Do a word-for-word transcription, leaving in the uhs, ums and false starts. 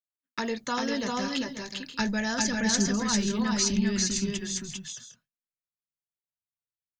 Alertado del ataque, del ataque Alvarado se apresuró a ir en auxilio de los suyos.